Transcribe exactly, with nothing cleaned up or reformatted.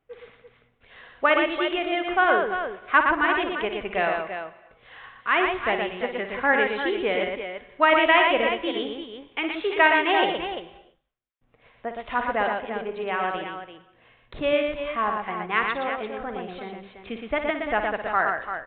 Why did she get new clothes? How come I didn't get to go? I studied just as hard as she did. Why did I get a C and she got an A? Let's talk about individuality. Kids have a natural inclination to set themselves apart.